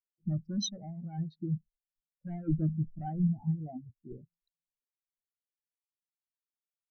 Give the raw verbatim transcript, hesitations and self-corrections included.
Nei tussenoanreizgje krij ik dat de trein nei Eilânge steat.